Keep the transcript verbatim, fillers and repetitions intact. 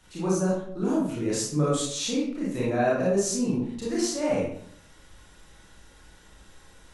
She was the loveliest, most shapely thing I have ever seen, to this day.